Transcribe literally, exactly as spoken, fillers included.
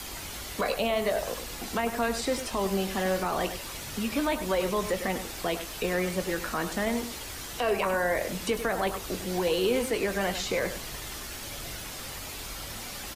Right. And my coach just told me kind of about like, you can like label different like areas of your content. Oh, yeah. Or different like ways that you're going to share